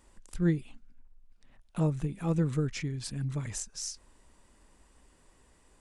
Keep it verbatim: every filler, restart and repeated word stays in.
Three, of the other virtues and vices.